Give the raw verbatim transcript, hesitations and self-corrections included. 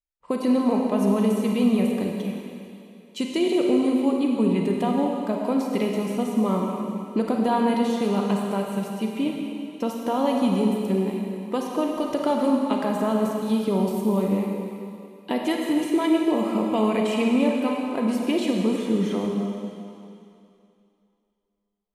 хоть он и мог позволить себе нескольких. Четыре у него и были до того, как он встретился с мамой, но когда она решила остаться в степи, то стала единственной, поскольку таковым оказалось ее условие. Отец весьма неплохо по орочьим меркам обеспечил бывшую жену.